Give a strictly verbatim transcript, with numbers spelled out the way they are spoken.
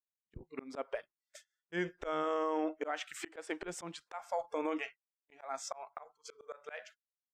o Bruno Zapelli. Então, eu acho que fica essa impressão de estar tá faltando alguém em relação ao torcedor do Atlético.